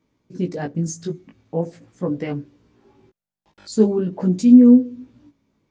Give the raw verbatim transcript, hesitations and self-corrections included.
it have been stripped off from them. So we'll continue